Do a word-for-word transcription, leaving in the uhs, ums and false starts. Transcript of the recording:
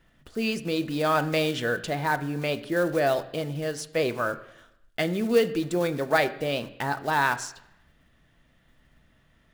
pleased me beyond measure to have you make your will in his favor, and you would be doing the right thing at last.